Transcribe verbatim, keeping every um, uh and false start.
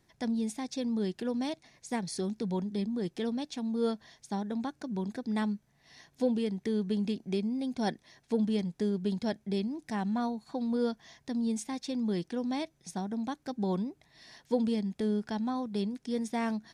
tầm nhìn xa trên mười ki lô mét, giảm xuống từ bốn đến mười ki lô mét trong mưa, gió Đông Bắc cấp bốn, cấp năm. Vùng biển từ Bình Định đến Ninh Thuận, vùng biển từ Bình Thuận đến Cà Mau không mưa, tầm nhìn xa trên mười ki lô mét, gió Đông Bắc cấp bốn. Vùng biển từ Cà Mau đến Kiên Giang,